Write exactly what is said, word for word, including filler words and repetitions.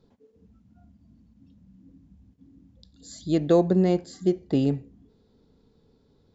съедобные цветы